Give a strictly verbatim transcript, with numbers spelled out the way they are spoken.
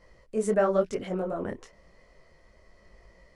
Isabel looked at him a moment.